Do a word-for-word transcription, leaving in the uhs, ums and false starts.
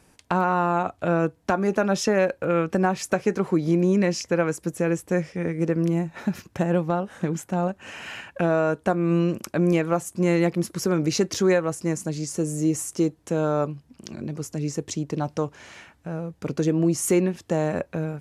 A uh, tam je ta naše, uh, ten náš vztah je trochu jiný, než teda ve Specialistech, kde mě péroval neustále. Uh, tam mě vlastně nějakým způsobem vyšetřuje, vlastně snaží se zjistit, uh, nebo snaží se přijít na to, uh, protože můj syn v té, uh,